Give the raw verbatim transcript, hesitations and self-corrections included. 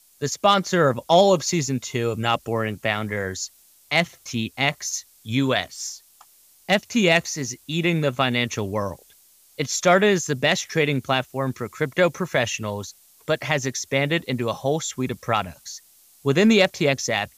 the sponsor of all of Season two of Not Boring Founders, F T X U S. F T X is eating the financial world. It started as the best trading platform for crypto professionals, but has expanded into a whole suite of products. Within the F T X app,